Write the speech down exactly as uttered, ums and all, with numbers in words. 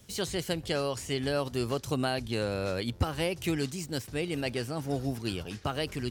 Sur C F M Cahors, c'est l'heure de votre mag. Euh, il paraît que le dix-neuf mai, les magasins vont rouvrir. Il paraît que le